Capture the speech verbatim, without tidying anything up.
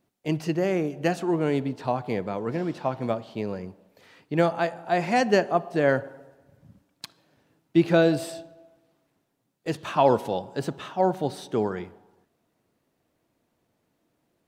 And today, that's what we're going to be talking about. We're going to be talking about healing. You know, I, I had that up there because it's powerful. It's a powerful story.